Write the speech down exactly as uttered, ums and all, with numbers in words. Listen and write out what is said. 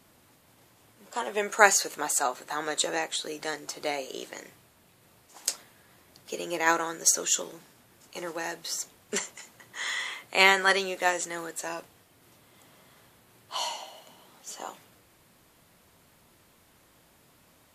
I'm kind of impressed with myself with how much I've actually done today, even. Getting it out on the social interwebs. And letting you guys know what's up. So...